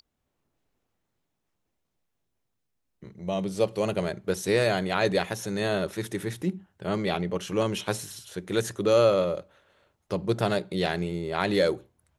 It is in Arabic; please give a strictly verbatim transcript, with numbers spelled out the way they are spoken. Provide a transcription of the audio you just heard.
ما بالظبط، وانا كمان. بس هي يعني عادي، احس ان هي خمسين خمسين. تمام يعني برشلونة مش حاسس في الكلاسيكو ده طبتها انا يعني عالية قوي.